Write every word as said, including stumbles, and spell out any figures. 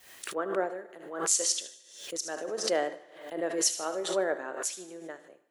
one brother and one sister. His mother was dead, and of his father's whereabouts he knew nothing.